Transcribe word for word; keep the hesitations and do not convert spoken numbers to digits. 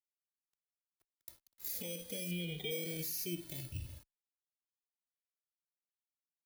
Фото Егора Сытого.